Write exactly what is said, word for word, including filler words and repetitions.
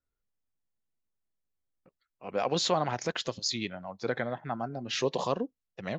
طب بص، هو انا ما هتلكش تفاصيل. انا قلت لك ان احنا عملنا مشروع تخرج، تمام،